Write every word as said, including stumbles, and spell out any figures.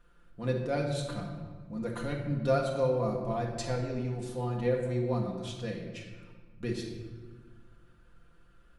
When it does come, when the curtain does go up, I tell you, you will find everyone on the stage busy.